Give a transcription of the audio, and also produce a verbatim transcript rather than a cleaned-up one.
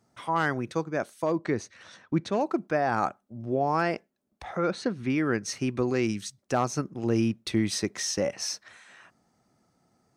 time. We talk about focus. We talk about why perseverance, he believes, doesn't lead to success.